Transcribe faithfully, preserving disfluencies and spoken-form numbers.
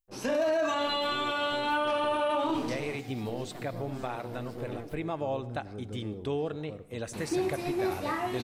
Gli aerei di Mosca bombardano per la prima volta i dintorni e la stessa capitale del